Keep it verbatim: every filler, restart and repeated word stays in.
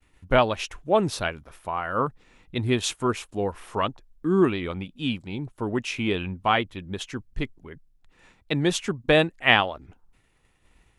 embellished one side of the fire in his first-floor front early on the evening for which he had invited Mister Pickwick and Mister Ben Allen.